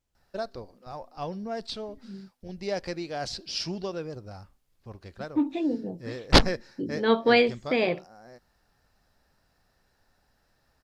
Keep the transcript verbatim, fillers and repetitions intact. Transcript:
trato. A- aún no ha hecho un día que digas sudo de verdad. Porque claro, eh, eh, No el puede tiempo... ser.